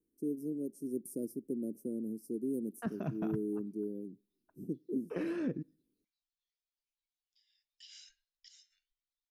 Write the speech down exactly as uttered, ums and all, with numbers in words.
Feels so much she's obsessed with the metro in her city, and it's like, really endearing.